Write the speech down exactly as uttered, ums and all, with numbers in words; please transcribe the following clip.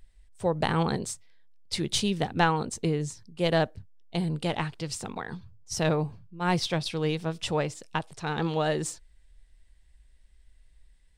for balance, to achieve that balance, is get up and get active somewhere. So my stress relief of choice at the time was